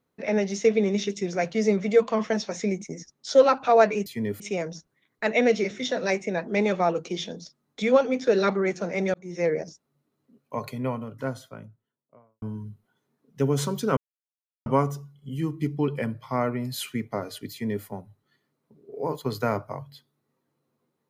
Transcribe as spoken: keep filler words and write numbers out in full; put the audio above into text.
energy saving initiatives like using video conference facilities, solar powered A T Ms, and energy efficient lighting at many of our locations. Do you want me to elaborate on any of these areas? Okay, no, no, that's fine. Um, there was something about you people empowering sweepers with uniform. What was that about?